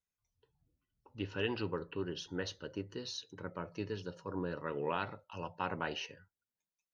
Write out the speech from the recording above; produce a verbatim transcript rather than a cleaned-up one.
Diferents obertures més petites repartides de forma irregular a la part baixa.